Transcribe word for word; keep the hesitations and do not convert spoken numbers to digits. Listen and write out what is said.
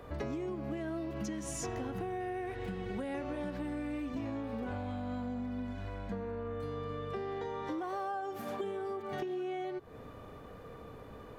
you will discover wherever you roam. Love will be in